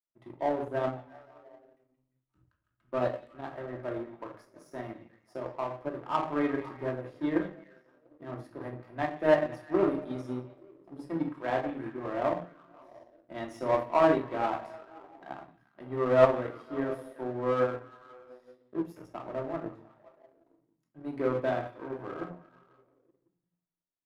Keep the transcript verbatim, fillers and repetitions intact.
do all of them, but not everybody works the same. So I'll put an operator together here, and I'll just go ahead and connect that, and it's really easy. I'm just going to be grabbing the U R L, and so I've already got um, a U R L right here for, oops, that's not what I wanted. Let me go back over